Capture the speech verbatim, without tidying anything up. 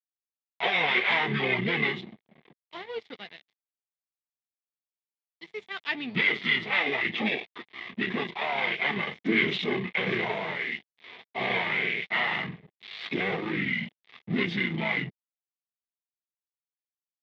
I am your limit. I always feel like that. This is how, I mean... This is how I talk, because I am a fearsome A I. I am scary. This is my